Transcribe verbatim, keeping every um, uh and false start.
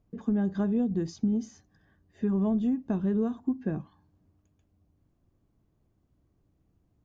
Les premières gravures de Smith furent vendues par Edward Cooper.